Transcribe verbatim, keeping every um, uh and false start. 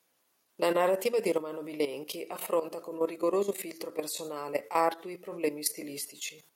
La narrativa di Romano Bilenchi affronta con un rigoroso filtro personale ardui problemi stilistici.